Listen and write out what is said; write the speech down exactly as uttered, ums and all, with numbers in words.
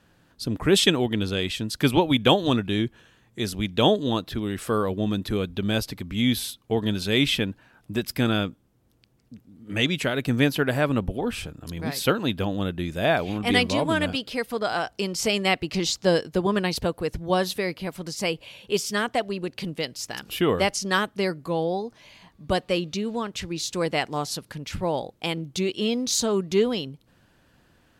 some Christian organizations, because what we don't want to do is we don't want to refer a woman to a domestic abuse organization that's going to maybe try to convince her to have an abortion. I mean, right. we certainly don't want to do that. We want to and be I do want to be careful to, uh, in saying that, because the, the woman I spoke with was very careful to say it's not that we would convince them. Sure. That's not their goal, but they do want to restore that loss of control. And do, in so doing,